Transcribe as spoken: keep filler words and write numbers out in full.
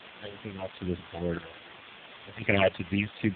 anything else to this board. I think I add to these two